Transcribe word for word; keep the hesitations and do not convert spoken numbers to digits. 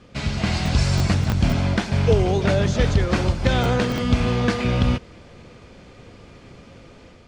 All the shit you've done.